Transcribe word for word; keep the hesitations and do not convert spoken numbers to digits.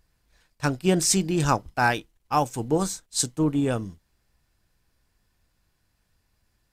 Thằng Kiên xin đi học tại Alphobos Studium.